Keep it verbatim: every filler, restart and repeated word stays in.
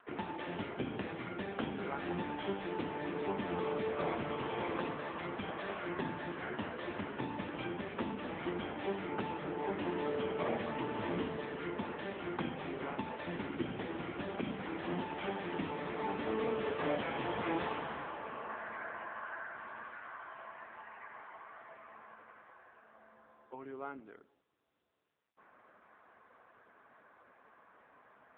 Oleolander.